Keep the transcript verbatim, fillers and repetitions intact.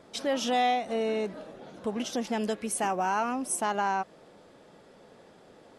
Myślę, że y, publiczność nam dopisała, sala